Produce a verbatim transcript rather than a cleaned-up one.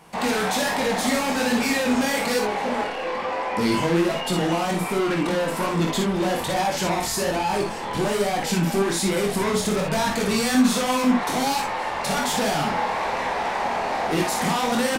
It's Yeoman, and he didn't make it. They hurry up to the line, third and goal from the two, left hash, offset eye, play action, Forcier throws to the back of the end zone, caught, touchdown. It's Colin M.